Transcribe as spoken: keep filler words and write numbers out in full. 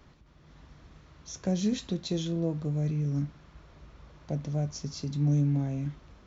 скажи что тяжело говорила по двадцать седьмое мая